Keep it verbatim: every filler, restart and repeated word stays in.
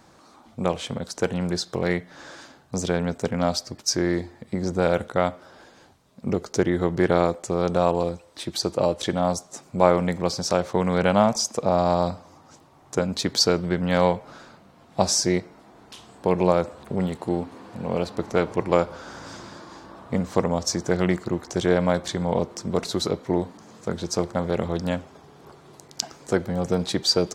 dalším externím displeji, zřejmě tedy nástupci X D R ka, do kterého by rád dal chipset A třináct Bionic vlastně z iPhoneu jedenáct a ten chipset by měl asi podle úniku, no respektive podle informací těch leakerů, kteří je mají přímo od borců z Apple, takže celkem věrohodně, tak by měl ten chipset